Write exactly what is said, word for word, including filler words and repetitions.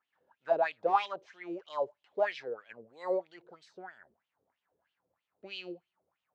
that idolatry of pleasure and worldly concern be